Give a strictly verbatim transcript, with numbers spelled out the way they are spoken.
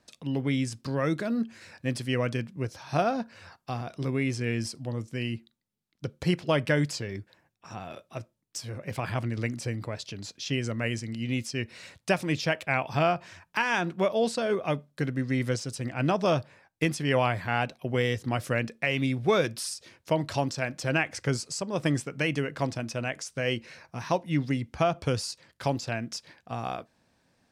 Louise Brogan, an interview I did with her. Uh, Louise is one of the the people I go to, uh, to if I have any LinkedIn questions. She is amazing. You need to definitely check out her. And we're also uh, going to be revisiting another interview I had with my friend Amy Woods from Content ten X, because some of the things that they do at Content ten X, they uh, help you repurpose content uh,